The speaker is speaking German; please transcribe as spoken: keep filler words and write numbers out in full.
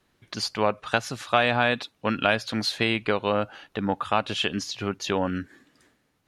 Gibt es dort Pressefreiheit und leistungsfähigere demokratische Institutionen?